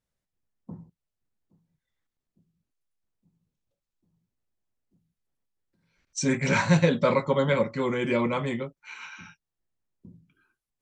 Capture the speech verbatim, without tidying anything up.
Sí, claro, el perro come mejor que uno, diría un amigo.